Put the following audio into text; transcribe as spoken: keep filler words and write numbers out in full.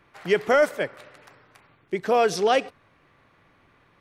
You're perfect. Because like